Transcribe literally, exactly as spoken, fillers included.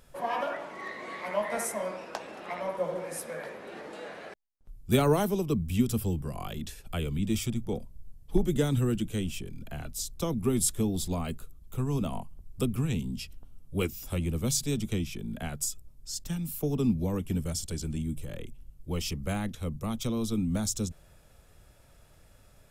Father, and of the Son, and of the Holy Spirit. The arrival of the beautiful bride, Ayomide Shodipo, who began her education at top-grade schools like Corona, The Grange, with her university education at Stanford and Warwick Universities in the U K, where she bagged her bachelor's and master's